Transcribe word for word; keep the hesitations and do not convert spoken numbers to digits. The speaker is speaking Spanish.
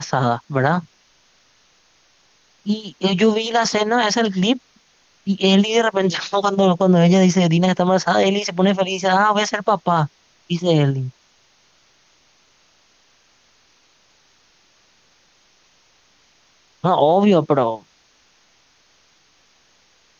pasada, ¿verdad? Y eh, yo vi la escena, es el clip, y Eli de repente, cuando, cuando ella dice, Dina está embarazada, Eli se pone feliz y dice, ah, voy a ser papá, dice Eli. No, obvio, pero